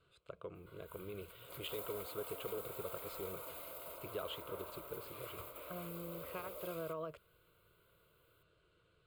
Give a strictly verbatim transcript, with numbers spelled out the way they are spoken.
v takom nejakom mini myšlienkovom svete, čo bolo pre teba také silné z tých ďalších produkcií, ktoré si zažil? Um, charakterové role,